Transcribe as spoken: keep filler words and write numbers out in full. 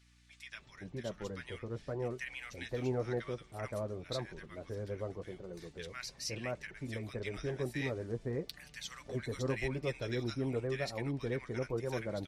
emitida por el Tesoro Español, en términos netos ha acabado en Frankfurt, la sede del Banco Central Europeo. Es más, sin la intervención continua del B C E, el Tesoro Público estaría emitiendo deuda a un interés que no podríamos garantizar